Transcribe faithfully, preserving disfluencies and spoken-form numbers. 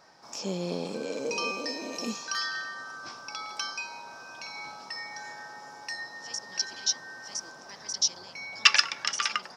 Okay. Facebook notification. Facebook. Brad Kristen Shadley.